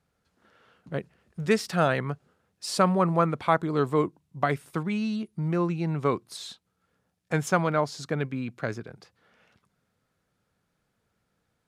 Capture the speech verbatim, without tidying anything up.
Right? This time, someone won the popular vote by three million votes, and someone else is going to be president.